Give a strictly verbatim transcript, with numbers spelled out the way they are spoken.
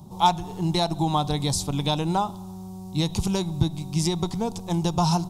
እንዲያድጉ ማድረግ ያስፈልጋልና የክፍለ ጊዜ ብክነት እንደ ባህል